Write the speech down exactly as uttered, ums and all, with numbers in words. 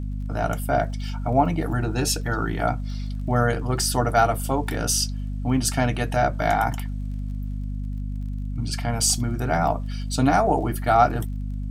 that effect. I want to get rid of this area where it looks sort of out of focus, and we just kind of get that back and just kind of smooth it out. So now what we've got is